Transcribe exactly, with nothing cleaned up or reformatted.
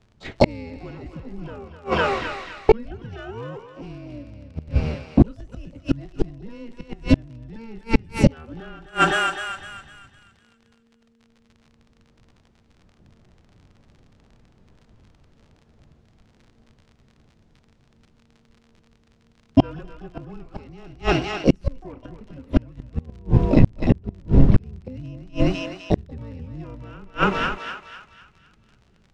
Genial.